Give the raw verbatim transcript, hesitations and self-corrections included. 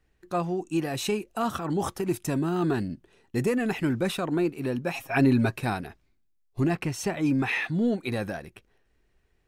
إلى شيء آخر مختلف تماما. لدينا نحن البشر ميل إلى البحث عن المكانة، هناك سعي محموم إلى ذلك.